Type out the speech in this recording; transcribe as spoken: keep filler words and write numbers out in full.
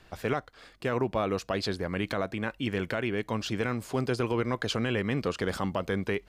la CELAC, que agrupa a los países de América Latina y del Caribe, consideran fuentes del gobierno que son elementos que dejan patente